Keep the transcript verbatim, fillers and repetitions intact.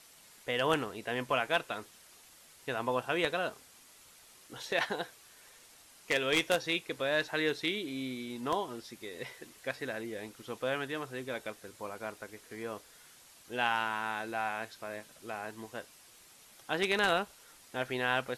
Pero bueno, y también por la carta. Que tampoco sabía, claro. O sea, que lo hizo así, que podía haber salido así y no, así que casi la haría. Incluso podría haber metido más allí que la cárcel por la carta que escribió la, la, ex, la ex mujer. Así que nada, al final pues